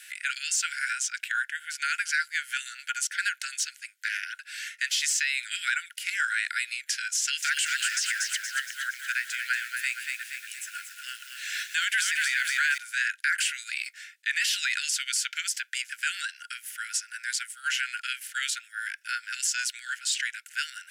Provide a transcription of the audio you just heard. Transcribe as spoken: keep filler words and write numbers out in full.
It also has a character who's not exactly a villain, but has kind of done something bad, and she's saying, oh, I don't care, I, I need to self-actualize, like, it's more important that I do my own thing, thing, thing, thing, thing, alone. Now, interestingly, I've read that actually, initially, Elsa was supposed to be the villain of Frozen, and there's a version of Frozen where um, Elsa is more of a straight-up villain,